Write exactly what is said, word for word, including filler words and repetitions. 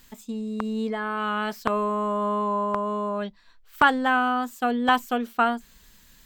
Si, la, sol, fa, la, sol, la, sol, fa.